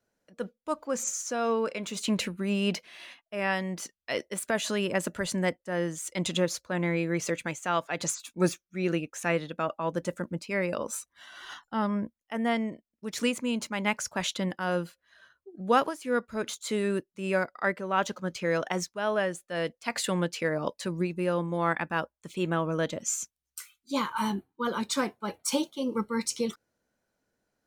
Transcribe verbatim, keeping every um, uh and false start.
the book was so interesting to read, and especially as a person that does interdisciplinary research myself, I just was really excited about all the different materials. Um, and then, which leads me into my next question of, what was your approach to the archaeological material as well as the textual material to reveal more about the female religious? Yeah, um, well, I tried by taking Roberta Gill